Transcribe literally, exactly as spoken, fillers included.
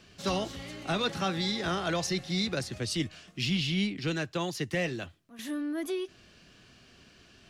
À votre avis, hein, alors c'est qui ? Bah c'est facile. Gigi, Jonathan, c'est elle. Je me dis